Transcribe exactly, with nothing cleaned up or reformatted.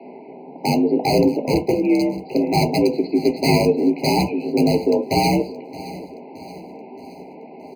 Um, there's an item to open here. It's going to have one hundred sixty-six dollars in cash, which is a nice little prize.